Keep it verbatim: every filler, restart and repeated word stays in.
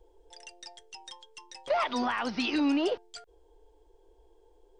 That lousy Uni!